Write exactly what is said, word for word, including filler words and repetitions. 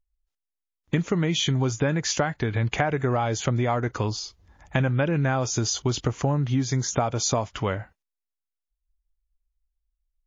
Information was then extracted and categorized from the articles, and a meta-analysis was performed using Stata software.